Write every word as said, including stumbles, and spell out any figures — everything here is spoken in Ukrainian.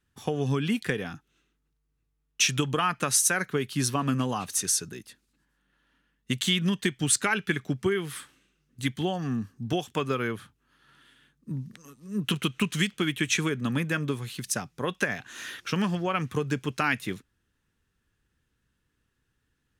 фахового лікаря чи до брата з церкви, який з вами на лавці сидить? Який, ну, типу, скальпель купив, диплом Бог подарив. Тобто тут відповідь очевидна, ми йдемо до фахівця. Проте, якщо ми говоримо про депутатів,